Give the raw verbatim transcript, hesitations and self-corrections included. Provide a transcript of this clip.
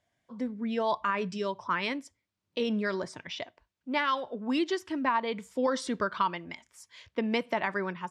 the real ideal clients in your listenership. Now, we just combated four super common myths. The myth that everyone has